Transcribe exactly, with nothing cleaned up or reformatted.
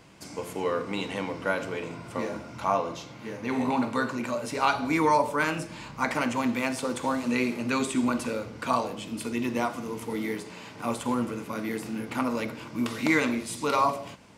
before me and him were graduating from yeah. college. Yeah, they were and going to Berkeley College. See, I, we were all friends. I kind of joined bands, started touring, and they and those two went to college, and so they did that for the four years. I was touring for the five years, and it kind of like we were here and we split off.